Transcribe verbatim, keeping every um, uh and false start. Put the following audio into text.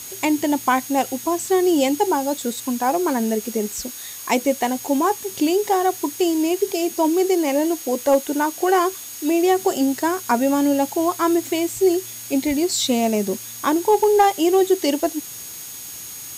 And తన partner ఉపాసనని ఎంత బాగా చూసుకుంటారో మనందరికీ తెలుసు. అయితే తన కుమార్తె క్లీంకార పుట్టి నేటికి తొమ్మిది నెలలు పూర్తవుతున్నా కూడా మీడియాకు ఇంకా అభిమానులకు ఆమె ఫేస్ని ఇంట్రడ్యూస్ చేయలేదు. అనుకోకుండా ఈరోజు తిరుపతి